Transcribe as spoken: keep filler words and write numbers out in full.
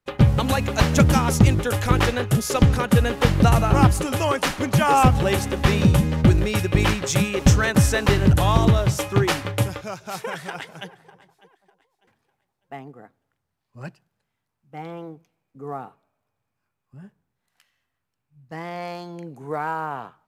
I'm like a jackass, intercontinental, subcontinental dada. Props to Lawrence of Punjab. It's the place to be. With me, the B D G, it transcended in all us three. Bhangra. What? Bhangra. What? Bhangra.